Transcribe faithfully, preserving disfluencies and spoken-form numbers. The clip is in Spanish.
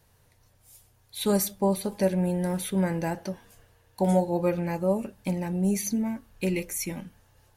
Su esposo terminó su mandato como gobernador en la misma elección.